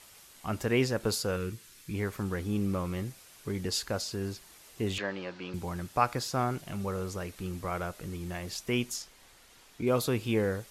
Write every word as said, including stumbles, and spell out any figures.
On today's episode, we hear from Raheem Momin, where he discusses his journey of being born in Pakistan and what it was like being brought up in the United States. We also hear